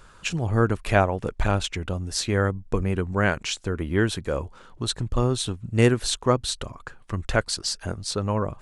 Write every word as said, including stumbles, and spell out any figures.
The original herd of cattle that pastured on the Sierra Bonita Ranch thirty years ago was composed of native scrub stock from Texas and Sonora.